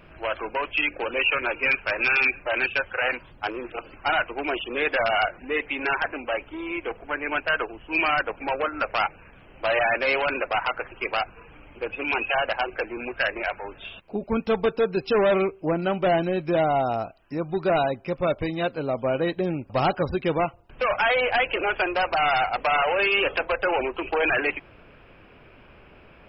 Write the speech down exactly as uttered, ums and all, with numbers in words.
wato Bauchi Coalition Against Finance, Financial Crime and Injustice. Ana tuhumar shi ne da laifi na haɗin baki da kuma neman tada husuma da kuma wallafa bayanai wanda ba haka suke ba da manta da hankalin mutane a Bauchi. Ku kun tabbatar da cewar wannan bayanai da ya buga kafafen yada labarai din ba haka suke ba? To ai aikin ɗan sanda ba ba wai ya tabbatar wa mutum ko yana laifi